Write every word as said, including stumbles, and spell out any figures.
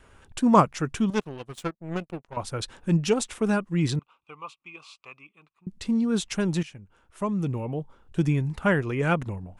too much or too little of a certain mental process, and just for that reason there must be a steady and continuous transition from the normal to the entirely abnormal.